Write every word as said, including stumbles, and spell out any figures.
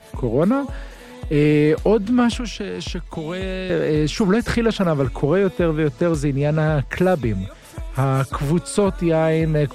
קורונה. עוד משהו ש, שקורה, שוב, לא התחיל השנה, אבל קורה יותר ויותר, זה עניין הקלאבים. הקבוצות יין,